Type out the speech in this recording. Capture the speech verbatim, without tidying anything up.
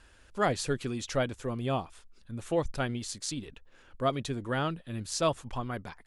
Thrice Hercules tried to throw me off, and the fourth time he succeeded, brought me to the ground, and himself upon my back.